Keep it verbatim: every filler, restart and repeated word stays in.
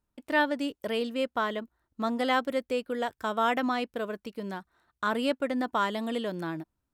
Netravati railway പാലം മംഗലാപുരത്തേക്കുള്ള കവാടമായി പ്രവർത്തിക്കുന്ന അറിയപ്പെടുന്ന പാലങ്ങളിലൊന്നാണ്.